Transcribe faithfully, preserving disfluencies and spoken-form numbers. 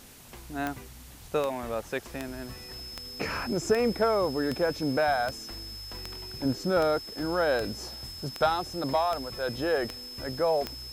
Yeah, still only about sixteen in. God, in the same cove where you're catching bass and snook and reds, just bouncing the bottom with that jig, that gulp.